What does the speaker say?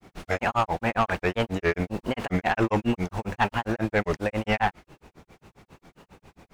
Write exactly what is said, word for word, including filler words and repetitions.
ไม่ออกไม่ออกจะเย็นเย็นเนี่ยทำให้อารมณ์มึงคนทันทันเล่นไปหมดเลยเนี่ย